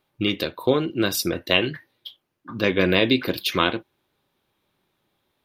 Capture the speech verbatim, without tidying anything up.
Ni tako nasmeten, da ga ne bi krčmar